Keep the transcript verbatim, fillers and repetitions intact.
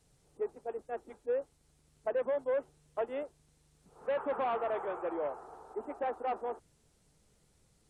Kendi kalesinden çıktı. Kale bomboş. Ali ve topu ağlara gönderiyor. Beşiktaş Trabzon